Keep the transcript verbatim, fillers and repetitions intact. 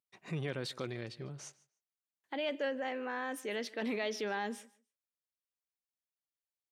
よろしくお願いします。ありがとうございます。よろしくお願いします。